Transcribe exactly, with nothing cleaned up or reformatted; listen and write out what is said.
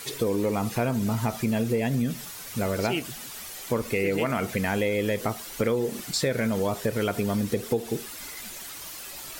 esto lo lanzaran más a final de año, la verdad. Sí. Porque, sí, sí. bueno, al final el iPad Pro se renovó hace relativamente poco.